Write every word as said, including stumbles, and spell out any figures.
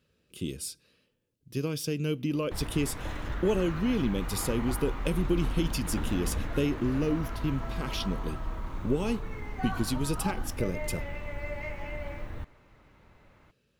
Kiss. Did I say nobody liked Zacchaeus? What I really meant to say was that everybody hated Zacchaeus. They loathed him passionately. Why? Because he was a tax collector.